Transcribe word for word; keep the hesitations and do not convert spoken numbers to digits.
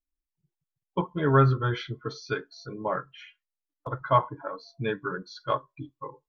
Book me a reservation for six in March at a coffee house neighbouring Scott Depot.